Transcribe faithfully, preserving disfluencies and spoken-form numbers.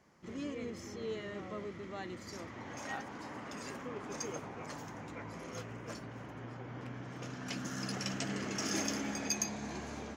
Двери все повыбивали, все.